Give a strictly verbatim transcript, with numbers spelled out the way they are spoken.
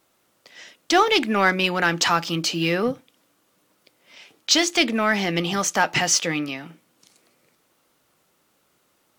Don't ignore me when I'm talking to you. Just ignore him and he'll stop pestering you.